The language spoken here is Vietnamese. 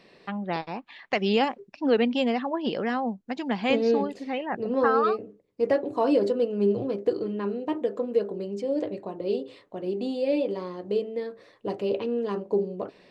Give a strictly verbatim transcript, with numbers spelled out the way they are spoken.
Tăng giá. Tại vì á cái người bên kia người ta không có hiểu đâu, nói chung là hên Ừ, xui, tôi thấy là đúng cũng rồi, khó. người, người ta cũng khó hiểu cho mình mình cũng phải tự nắm bắt được công việc của mình chứ, tại vì quả đấy quả đấy đi ấy là bên ờ, là cái anh làm cùng bọn